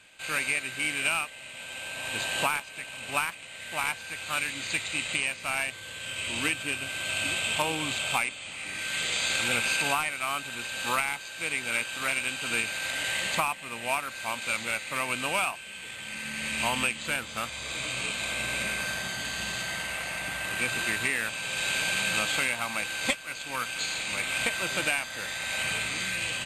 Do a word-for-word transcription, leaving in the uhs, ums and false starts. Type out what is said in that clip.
After I get it heated up, this plastic, black plastic one hundred sixty P S I rigid hose pipe, I'm going to slide it onto this brass fitting that I threaded into the top of the water pump that I'm going to throw in the well. All makes sense, huh? I guess if you're here, and I'll show you how my pitless works, my pitless adapter.